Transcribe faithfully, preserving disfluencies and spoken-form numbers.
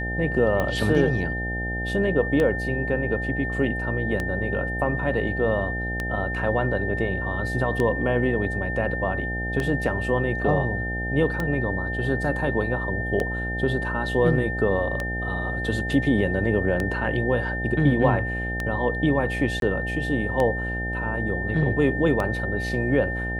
那个什么电影？是那个比尔金跟那个 P P Creed 他们演的那个翻拍的一个呃台湾的那个电影，好像是叫做 Married with My Dead Body， 就是讲说那个、oh. 你有看那个吗？就是在泰国应该很火，就是他说那个、嗯、呃就是 P P 演的那个人，他因为一个意外、嗯嗯、然后意外去世了，去世以后他有那个未、嗯、未完成的心愿，